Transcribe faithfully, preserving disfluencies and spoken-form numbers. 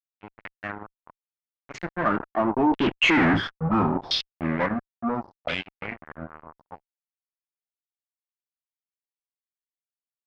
I'm going to choose this one more thing.